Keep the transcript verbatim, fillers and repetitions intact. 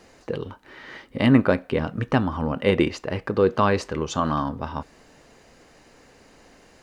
taistella. Ja ennen kaikkea, mitä mä haluan edistää. Ehkä toi taistelusana on vähän